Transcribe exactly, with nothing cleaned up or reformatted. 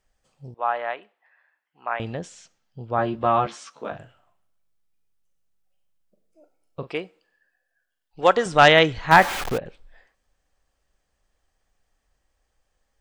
yi minus y bar square. Okay, what is yi hat square?